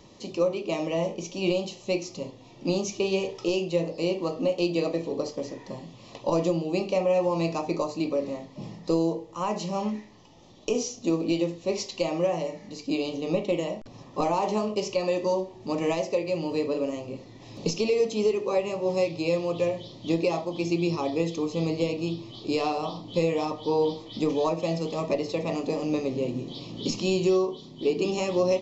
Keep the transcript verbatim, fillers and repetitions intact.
Security camera है, इसकी range fixed है, मीन्स कि ये एक जगह एक वक्त में एक जगह पे फोकस कर सकता है, और जो मूविंग कैमरा है वो हमें काफ़ी कॉस्टली पड़ते हैं। तो आज हम इस जो ये जो फिक्स्ड कैमरा है जिसकी रेंज लिमिटेड है, और आज हम इस कैमरे को मोटराइज करके मूवेबल बनाएंगे। इसके लिए जो चीज़ें रिक्वायर्ड हैं वो है गियर मोटर, जो कि आपको किसी भी हार्डवेयर स्टोर से मिल जाएगी, या फिर आपको जो वॉल फैंस होते हैं और पेडिस्टल फैन होते हैं उनमें मिल जाएगी। इसकी जो रेटिंग है वो है